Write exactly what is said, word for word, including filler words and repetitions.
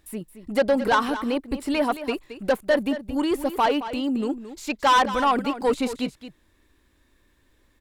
ਸੀ ਜਦੋਂ ਗ੍ਰਾਹਕ ਨੇ ਪਿਛਲੇ ਹਫ਼ਤੇ ਦਫ਼ਤਰ ਦੀ ਪੂਰੀ ਸਫ਼ਾਈ ਟੀਮ ਨੂੰ ਸ਼ਿਕਾਰ ਬਣਾਉਣ ਦੀ ਕੋਸ਼ਿਸ਼ ਕੀਤੀ।